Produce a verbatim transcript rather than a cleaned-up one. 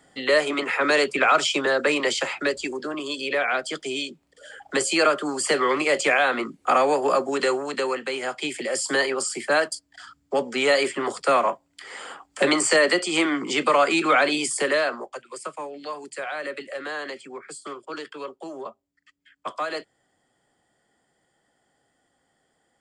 الله من حملة العرش ما بين شحمة أذنه إلى عاتقه مسيرة سبعمائة عام. رواه أبو داود والبيهقي في الأسماء والصفات والضياء في المختار. فمن سادتهم جبرائيل عليه السلام، وقد وصفه الله تعالى بالأمانة وحسن الخلق والقوة، فقال